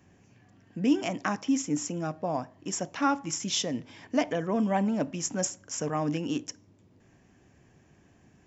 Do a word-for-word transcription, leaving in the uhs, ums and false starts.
Being an artist in Singapore is a tough decision, let alone running a business surrounding it.